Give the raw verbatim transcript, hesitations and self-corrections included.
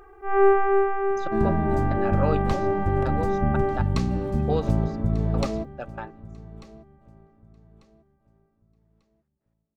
Soportan arroyos, lagos, pantanos, pozos, aguas subterráneas.